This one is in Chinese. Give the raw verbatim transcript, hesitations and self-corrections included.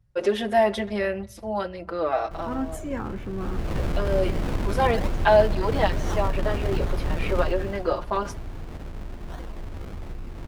我就是在这边做那个啊，呃寄养是吗？呃，不算是呃，有点像是，但是也不全是吧，就是那个 foster